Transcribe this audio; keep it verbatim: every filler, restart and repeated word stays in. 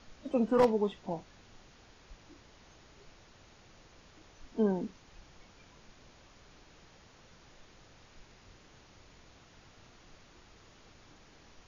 좀 들어보고 싶어. 응.